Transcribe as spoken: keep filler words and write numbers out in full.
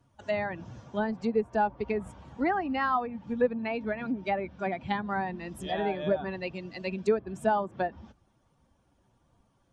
there and learn to do this stuff, because really now we, we live in an age where anyone can get a, like a camera and, and some yeah, editing yeah. equipment and they can and they can do it themselves. But